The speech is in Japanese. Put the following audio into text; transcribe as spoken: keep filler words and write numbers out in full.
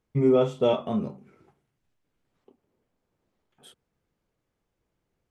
グが明日あんの？